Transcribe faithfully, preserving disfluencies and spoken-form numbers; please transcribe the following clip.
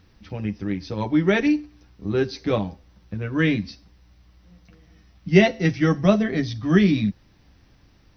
twenty-three. So are we ready? Let's go. And it reads, "Yet if your brother is grieved